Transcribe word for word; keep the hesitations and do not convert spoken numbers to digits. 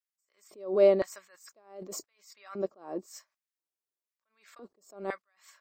is the awareness of the sky, the space beyond the clouds. When we focus on our breath,